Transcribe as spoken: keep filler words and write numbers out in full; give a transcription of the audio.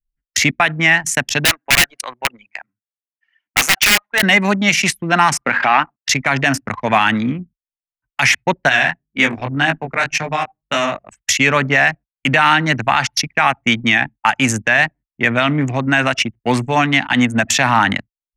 Případně se předem poradit s odborníkem. Na začátku je nejvhodnější studená sprcha při každém sprchování. Až poté je vhodné pokračovat v přírodě ideálně dva až třikrát týdně a i zde je velmi vhodné začít pozvolně a nic nepřehánět.